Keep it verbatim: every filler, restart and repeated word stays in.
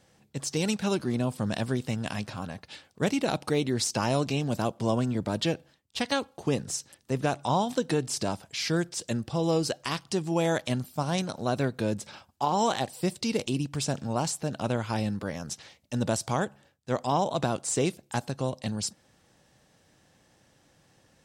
It's Danny Pellegrino from Everything Iconic. Ready to upgrade your style game without blowing your budget? Check out Quince. They've got all the good stuff, shirts and polos, activewear, and fine leather goods, all at fifty to eighty percent less than other high-end brands. And the best part? They're all about safe, ethical, and responsible.